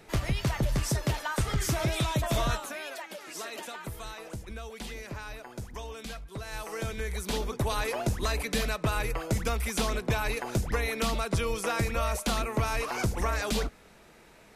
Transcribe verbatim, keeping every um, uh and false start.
Quiet, like it then I buy it. You donkeys on a diet, spraying all my jewels. I know I start a riot. Right with